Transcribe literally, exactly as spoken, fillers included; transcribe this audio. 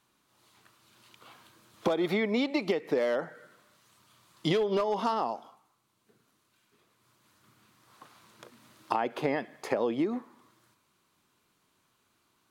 But if you need to get there, you'll know how. I can't tell you.